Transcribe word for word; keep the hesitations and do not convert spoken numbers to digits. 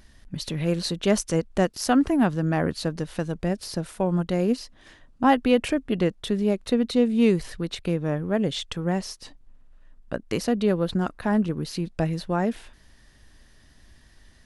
Mister Hale suggested that something of the merits of the feather-beds of former days might be attributed to the activity of youth which gave a relish to rest. But this idea was not kindly received by his wife.